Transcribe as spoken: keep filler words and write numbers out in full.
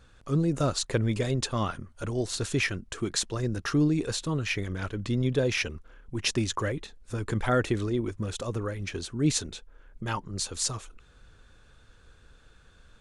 Only thus can we gain time at all sufficient to explain the truly astonishing amount of denudation which these great, though comparatively with most other ranges recent, mountains have suffered.